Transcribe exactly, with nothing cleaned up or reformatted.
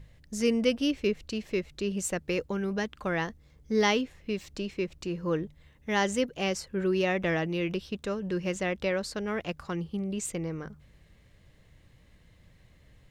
জিন্দেগী fifty fifty হিচাপে অনুবাদ কৰা লাইফ ফিফটি ফিফটি হ'ল ৰাজীৱ এছ ৰুইয়াৰ দ্বাৰা নিৰ্দেশিত দুহেজাৰ তেৰ চনৰ এখন হিন্দী চিনেমা।